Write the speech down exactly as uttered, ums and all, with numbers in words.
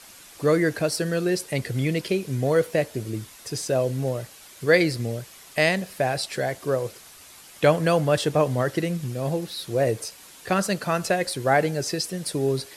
Grow your customer list and communicate more effectively to sell more, raise more, and fast-track growth. Don't know much about marketing? No sweat. Constant Contact's writing assistant tools